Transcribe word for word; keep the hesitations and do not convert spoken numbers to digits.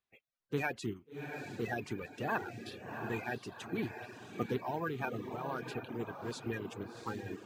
They had to, they had to adapt, they had to tweak, but they already had a well-articulated risk management plan